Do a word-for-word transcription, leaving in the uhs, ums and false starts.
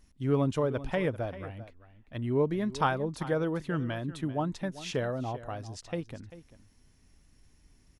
You will enjoy the pay of that rank, and you will be entitled, together with your men, to one-tenth share in all prizes taken.